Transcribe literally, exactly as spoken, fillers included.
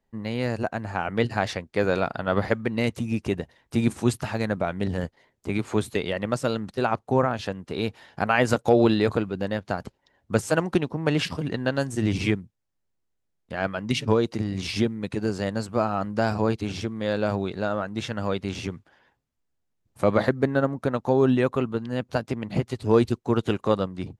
ان هي لا انا هعملها عشان كده، لا انا بحب ان هي تيجي كده، تيجي في وسط حاجه انا بعملها، تيجي في وسط يعني مثلا بتلعب كوره عشان ت- ايه، انا عايز اقوي اللياقه البدنيه بتاعتي. بس انا ممكن يكون ماليش خلق ان انا انزل الجيم، يعني ما عنديش هوايه الجيم كده زي ناس بقى عندها هوايه الجيم، يا لهوي لا ما عنديش انا هوايه الجيم. فبحب ان انا ممكن اقوي اللياقه البدنيه بتاعتي من حته هوايه كره القدم